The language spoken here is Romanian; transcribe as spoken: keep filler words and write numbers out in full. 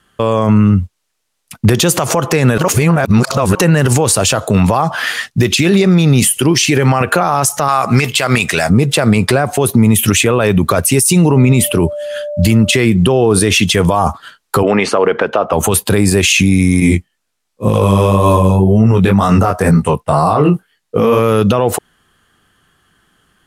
Deci ăsta foarte nervos, nervos așa cumva. Deci el e ministru și remarca asta Mircea Miclea. Mircea Miclea a fost ministru și el la educație, singurul ministru din cei douăzeci și ceva, că unii s-au repetat, au fost treizeci și unu de mandate în total, dar au fost